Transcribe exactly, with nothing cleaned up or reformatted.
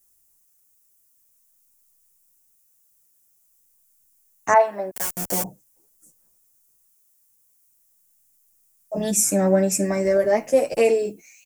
Ay, me encantó. Buenísima, buenísima. Y de verdad que el,